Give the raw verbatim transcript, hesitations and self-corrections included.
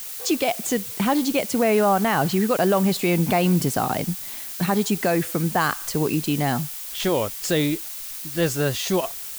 How did you get to, how did you get to where you are now? You've got a long history in game design. How did you go from that to what you do now? Sure. So there's a short